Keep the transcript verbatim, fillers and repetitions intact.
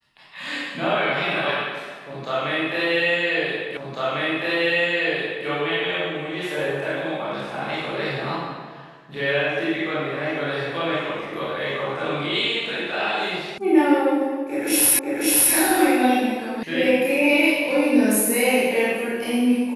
No, imagínate, puntualmente, puntualmente yo vi muy diferente a como cuando estaba en el colegio, ¿no? Yo era el típico niño en el colegio con el cortico, el cortadonguito y tal, y Uy, no, qué risa, qué risa, me imagino cómo. sí. Mire que, uy, no sé, pero por- en mi